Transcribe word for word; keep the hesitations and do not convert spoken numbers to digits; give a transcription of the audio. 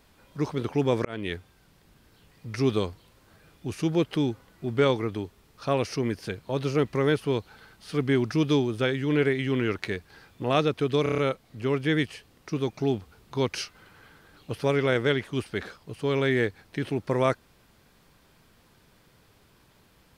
Rukometnog kluba Vranje, džudo. U subotu u Beogradu, hala Šumice, održano je prvenstvo Srbije u džudu za junire i juniorke. Mlada Teodora Đorđević, džudo klub Goč, ostvarila je veliki uspeh. Osvojila je titulu prvaka